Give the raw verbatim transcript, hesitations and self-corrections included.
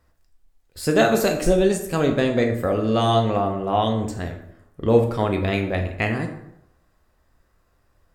So that was, because I've been listening to Comedy Bang Bang for a long, long, long time. Love Comedy Bang Bang. And I